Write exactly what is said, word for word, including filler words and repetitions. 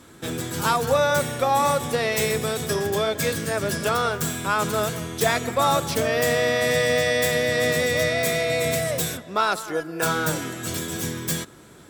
I work all day, but the work is never done. I'm the jack of all trades, master of none.